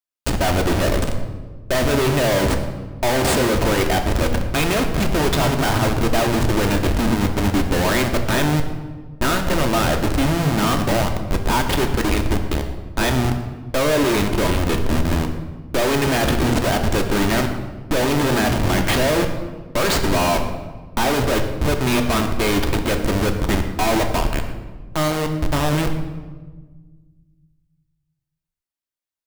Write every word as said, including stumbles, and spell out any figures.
Beverly Hills. Beverly Hills, also a great episode. I know people were talking about how that was the winner, the season was going to be boring, but I'm not going to lie, the season is not boring. It's actually pretty interesting. I'm thoroughly enjoying this season. Going to Magic Mike episode three now. Going to the Magic Mike show. First of all, I was like, put me up on stage and get some whipped cream all up on it. Um, um,